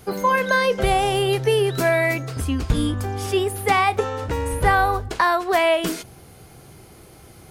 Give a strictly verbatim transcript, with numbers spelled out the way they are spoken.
For my baby bird to eat, she said, so away